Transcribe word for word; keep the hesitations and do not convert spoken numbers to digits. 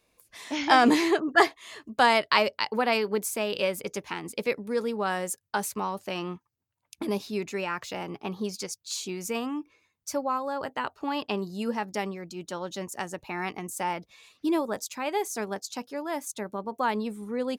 Um, but but I what I would say is it depends. If it really was a small thing and a huge reaction and he's just choosing to wallow at that point, and you have done your due diligence as a parent and said, you know, let's try this, or let's check your list, or blah, blah, blah, and you've really